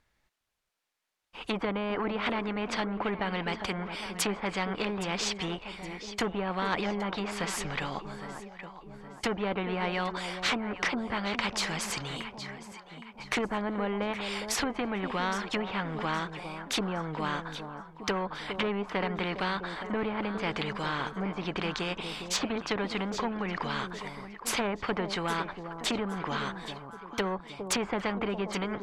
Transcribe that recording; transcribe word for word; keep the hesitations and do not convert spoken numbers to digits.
이전에 우리 하나님의 전 골방을 맡은 제사장 엘리야십이 도비아와 연락이 있었으므로 도비아를 위하여 한 큰 방을 갖추었으니 그 방은 원래 소재물과 유향과 기명과 또 레위 사람들과 노래하는 자들과 문지기들에게 십일조로 주는 곡물과 새 포도주와 기름과 또 제사장들에게 주는